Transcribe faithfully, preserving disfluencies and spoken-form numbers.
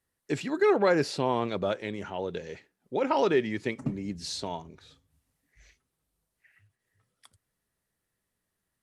If you were going to write a song about any holiday, what holiday do you think needs songs?